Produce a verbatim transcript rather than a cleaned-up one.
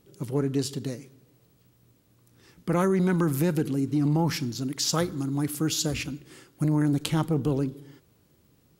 of what it is today. But I remember vividly the emotions and excitement of my first session when we were in the Capitol building